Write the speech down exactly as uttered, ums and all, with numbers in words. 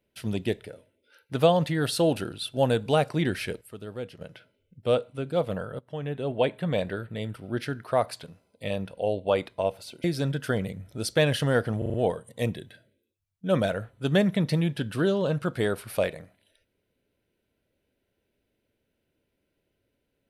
from the get-go. The volunteer soldiers wanted black leadership for their regiment, but the governor appointed a white commander named Richard Croxton and all white officers. Days into training, the Spanish-American War ended. No matter, the men continued to drill and prepare for fighting.